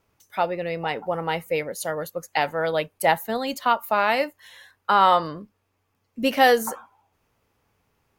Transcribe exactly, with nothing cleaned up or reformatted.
probably going to be my one of my favorite Star Wars books ever. Like, definitely top five. Um, because